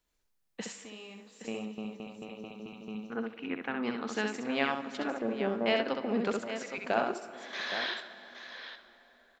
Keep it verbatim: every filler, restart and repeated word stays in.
Sí, sí, porque yo también, o sea, sí me llama mucho la atención ver documentos clasificados.